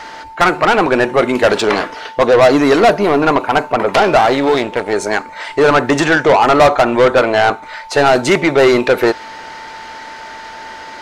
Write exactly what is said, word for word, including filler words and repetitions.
Connect பண்ணா நமக்கு networking கிடைச்சிருங்க. ஓகேவா? இது எல்லாத்தையும் வந்து நம்ம கனெக்ட் பண்றது தான் இந்த ஐஓ இன்டர்ஃபேஸுங்க. இது நம்ம digital to analogue கன்வெர்ட்டருங்க, GB by interface.